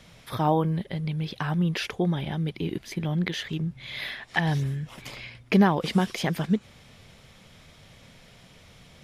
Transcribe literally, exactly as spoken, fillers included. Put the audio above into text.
Frauen, äh, nämlich Armin Strohmeier mit E Y geschrieben. Ähm, genau, ich mag dich einfach mit